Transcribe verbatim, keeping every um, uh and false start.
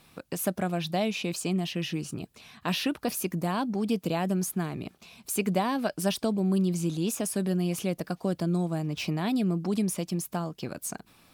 сопровождающая всей нашей жизни. Ошибка всегда будет рядом с нами. Всегда, за что бы мы ни взялись, особенно если это какое-то новое начинание, мы будем с этим сталкиваться.